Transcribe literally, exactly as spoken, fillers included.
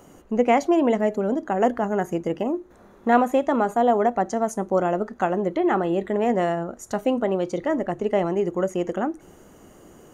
இந்த காஷ்மீரி மிளகாய் தூள் வந்து கலருக்காக நான் சேர்த்துருக்கேன். நாம் சேர்த்த மசாலாவோட பச்சை வாசனை போகிற அளவுக்கு கலந்துட்டு நம்ம ஏற்கனவே அந்த ஸ்டஃபிங் பண்ணி வச்சுருக்க அந்த கத்திரிக்காயை வந்து இது கூட சேர்த்துக்கலாம்.